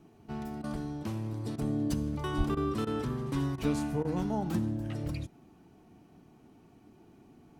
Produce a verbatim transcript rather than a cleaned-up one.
Just for a moment.